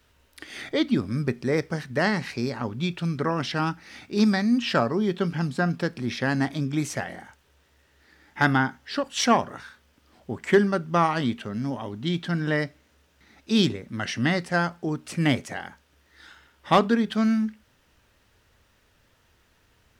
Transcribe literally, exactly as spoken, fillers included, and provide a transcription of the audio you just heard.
اديوم بتلابخ داخي عوديتن دراشا إيمن شارويتم همزمتت لشانة إنجليسايا هما شوط شارخ وكلمة باعيتن وعوديتن ل إيلي مشميتا وتنيتا حضرتن